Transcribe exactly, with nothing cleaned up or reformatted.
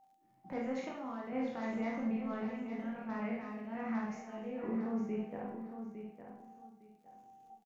پزشک معالج وضعیت بیماری زیدان را برای پسر هفت ساله‌ی او توضیح داد.